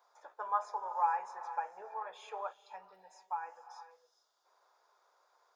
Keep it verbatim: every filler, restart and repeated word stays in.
The muscle arises by numerous short tendinous fibers.